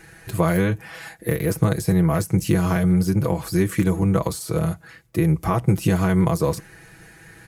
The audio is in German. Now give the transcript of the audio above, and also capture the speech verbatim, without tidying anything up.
weil äh, erstmal ist in den meisten Tierheimen sind auch sehr viele Hunde aus äh, den Patentierheimen, also aus